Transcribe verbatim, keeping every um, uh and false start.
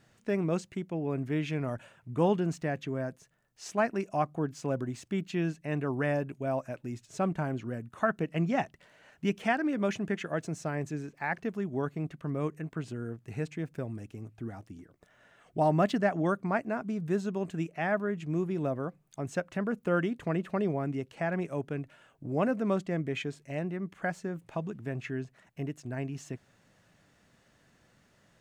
thing most people will envision are golden statuettes, slightly awkward celebrity speeches, and a red, well, at least sometimes red carpet. And yet, the Academy of Motion Picture Arts and Sciences is actively working to promote and preserve the history of filmmaking throughout the year. While much of that work might not be visible to the average movie lover, on September thirtieth, twenty twenty-one, the Academy opened one of the most ambitious and impressive public ventures in its ninety-sixth